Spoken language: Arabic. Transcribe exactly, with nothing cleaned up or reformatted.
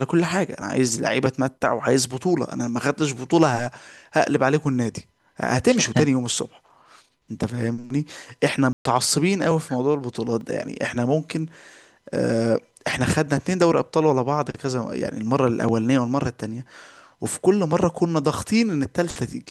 ده كل حاجه، انا عايز لعيبه تمتع وعايز بطوله. انا ما خدتش بطوله ه- هقلب عليكم النادي، هتمشوا تاني يوم الصبح. انت فاهمني؟ احنا متعصبين قوي في موضوع البطولات ده. يعني احنا ممكن اه احنا خدنا اتنين دوري ابطال ورا بعض كذا، يعني المره الاولانيه والمره التانيه، وفي كل مره كنا ضاغطين ان التالتة تيجي.